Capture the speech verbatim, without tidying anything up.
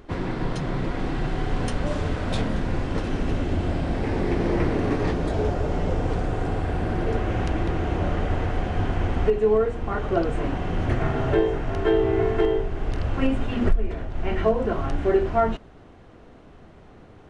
The doors are closing. Please keep clear and hold on for departure.